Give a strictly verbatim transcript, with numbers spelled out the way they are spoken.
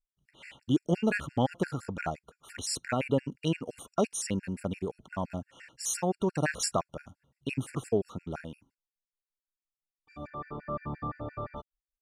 Die onregmatige gebruik, verspreiding en of uitsending van die opname sal tot regstappe en vervolging lei.